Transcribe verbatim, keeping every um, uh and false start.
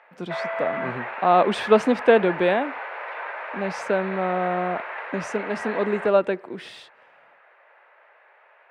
to řešit tam. Mm-hmm. A už vlastně v té době, než jsem, než jsem, než jsem odlítala, tak už